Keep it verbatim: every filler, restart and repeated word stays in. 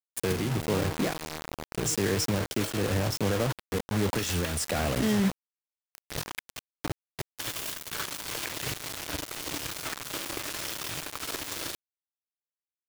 thirty before they yeah. get serious and have kids to leave the house or whatever. One of your questions around scaling. Mm.